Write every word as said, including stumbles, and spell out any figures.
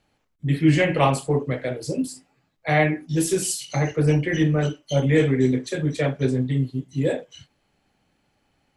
diffusion transport mechanisms. And this is I had presented in my earlier video lecture, which I am presenting here.